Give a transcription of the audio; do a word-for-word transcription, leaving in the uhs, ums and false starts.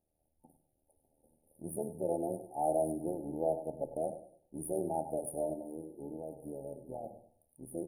இசைத்திறனை ஆராய்ந்து உருவாக்கப்பட்ட இசை மாற்ற சோதனையை உருவாக்கியவர் யார்? இசை